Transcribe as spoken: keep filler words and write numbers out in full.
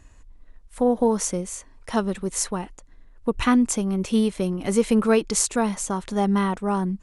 Four horses, covered with sweat, were panting and heaving as if in great distress after their mad run.